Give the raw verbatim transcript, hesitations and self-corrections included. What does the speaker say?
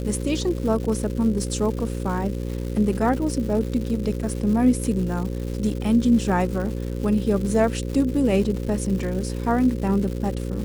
The station clock was upon the stroke of five, and the guard was about to give the customary signal to the engine driver when he observed two belated passengers hurrying down the platform.